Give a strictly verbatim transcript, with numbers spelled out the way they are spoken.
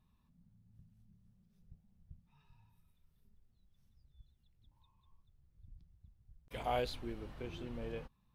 Guys, we've officially made it.